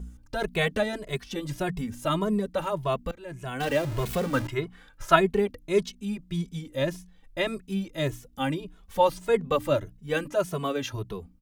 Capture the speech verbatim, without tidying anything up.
तर कॅटायन एक्सचेंजसाठी सामान्यतः वापरल्या जाणाऱ्या बफरमध्ये सायट्रेट एचइपीइएस, एमइएस आणि फॉस्फेट बफर यांचा समावेश होतो.